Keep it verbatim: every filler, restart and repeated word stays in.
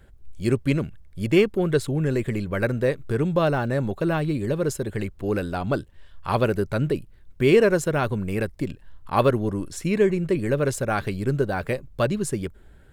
இருப்பினும், இதேபோன்ற சூழ்நிலைகளில் வளர்ந்த பெரும்பாலான முகலாய இளவரசர்களைப் போலல்லாமல், அவரது தந்தை பேரரசராகும் நேரத்தில் அவர் ஒரு சீரழிந்த இளவரசராக இருந்ததாக பதிவு செய்யப்.